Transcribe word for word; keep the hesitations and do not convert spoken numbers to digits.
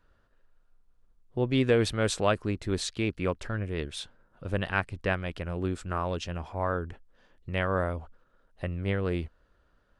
will be those most likely to escape the alternatives of an academic and aloof knowledge and a hard, narrow, and merely